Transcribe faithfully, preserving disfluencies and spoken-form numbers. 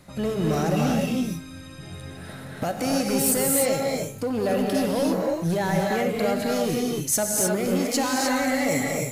आपने मार ली। पति गुस्से में तुम लड़की हो या आईपीएल ट्रॉफी सब तुम्हें ही चाह रहे हैं।